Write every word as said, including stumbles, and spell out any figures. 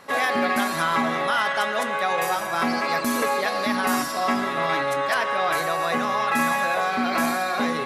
แค่กำลังห่าวมาตำล้มเจ้าวังวังอยากชื่อเสียงแม่ห่างกองน้อยจ้าจอยดอยนอน